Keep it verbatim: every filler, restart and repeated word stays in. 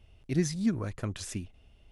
It is you I come to see.